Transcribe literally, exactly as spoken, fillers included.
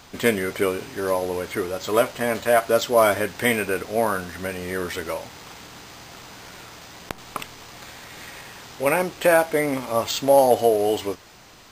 continue till you're all the way through. That's a left-hand tap. That's why I had painted it orange many years ago. When I'm tapping uh, small holes with